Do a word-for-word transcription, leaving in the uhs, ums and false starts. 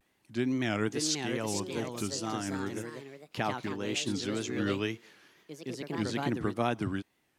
It didn't matter the didn't scale matter the of the design, design or the, or the calculations. It was really, is it going to provide the